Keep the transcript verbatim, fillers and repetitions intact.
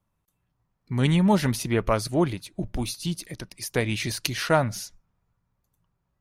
Мы не можем себе позволить упустить этот исторический шанс.